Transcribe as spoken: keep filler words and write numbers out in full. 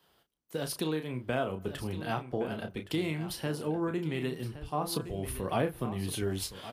The escalating battle between Apple and Epic Games has already made it impossible for iPhone users